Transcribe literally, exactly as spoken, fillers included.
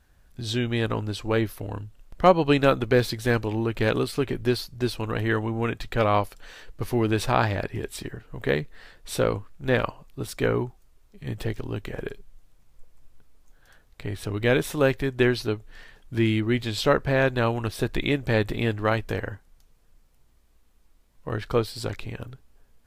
zoom in on this waveform. Probably not the best example to look at. Let's look at this this one right here. We want it to cut off before this hi-hat hits here. Okay, so now let's go and take a look at it. Okay, so we got it selected. There's the the region start pad. Now I want to set the end pad to end right there, or as close as I can.